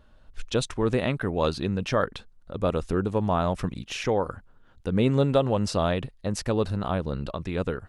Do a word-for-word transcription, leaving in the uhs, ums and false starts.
just where the anchor was in the chart, about a third of a mile from each shore, the mainland on one side and Skeleton Island on the other.